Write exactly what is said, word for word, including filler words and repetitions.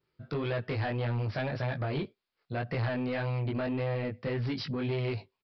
Satu latihan yang sangat-sangat baik. Latihan yang di mana Terzic boleh